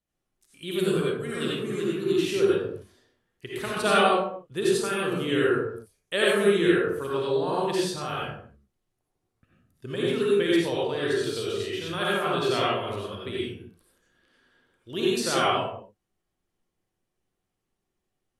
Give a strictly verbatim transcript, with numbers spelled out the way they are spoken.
even though it really, really, really should. It comes out this time of year, every year, for the longest time. The Major League Baseball Players Association, and I found this out when I was on the beat, leaks out